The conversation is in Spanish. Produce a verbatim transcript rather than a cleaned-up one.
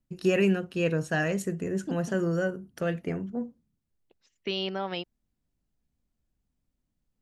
quiero y no quiero, ¿sabes? Si tienes como esa duda todo el tiempo. Sí, no, me